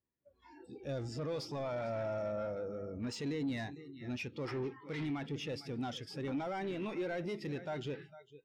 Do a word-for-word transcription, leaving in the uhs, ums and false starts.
взрослого населения, значит, тоже принимать участие в наших соревнованиях. Ну и родители также